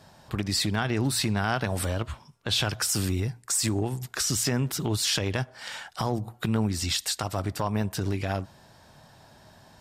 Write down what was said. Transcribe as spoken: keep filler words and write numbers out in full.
Por adicionar, elucinar é um verbo. Achar que se vê, que se ouve, que se sente ou se cheira algo que não existe. Estava habitualmente ligado